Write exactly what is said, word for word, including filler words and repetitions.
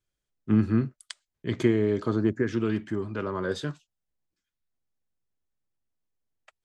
Mh-mh. E che cosa ti è piaciuto di più della Malesia?